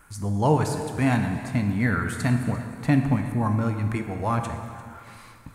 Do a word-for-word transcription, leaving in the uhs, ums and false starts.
It's the lowest it's been in ten years, ten point four million people watching.